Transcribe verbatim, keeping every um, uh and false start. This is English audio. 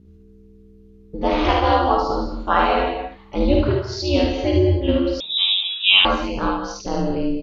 The heather was on fire, and you could see a thin blue rising up slowly.